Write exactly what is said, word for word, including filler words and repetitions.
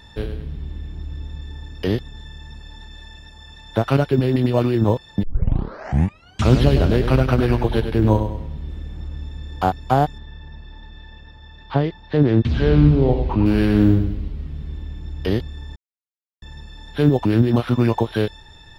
え？だからてめえ耳悪いの？ん？感謝いらねえから金よこせっての。あ、あ。はい、せんえん。せんおくえん。え？せんおくえん今すぐよこせ。